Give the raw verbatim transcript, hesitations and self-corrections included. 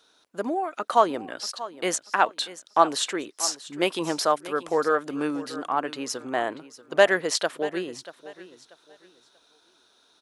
The more a columnist is out on the streets, making himself the reporter of the moods and oddities of men, the better his stuff will be.